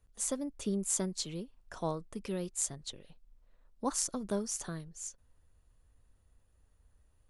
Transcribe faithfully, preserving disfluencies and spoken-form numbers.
The seventeenth century, called the Great Century, was of those times.